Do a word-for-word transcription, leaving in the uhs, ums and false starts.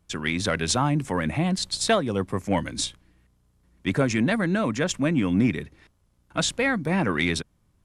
Accessories are designed for enhanced cellular performance. Because you never know just when you'll need it, a spare battery is